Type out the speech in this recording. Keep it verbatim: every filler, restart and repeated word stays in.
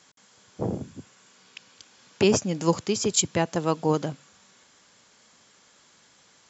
песни двух тысячи пятого года